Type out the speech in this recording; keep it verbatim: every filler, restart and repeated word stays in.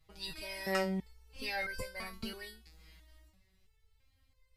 you can hear everything that I'm doing.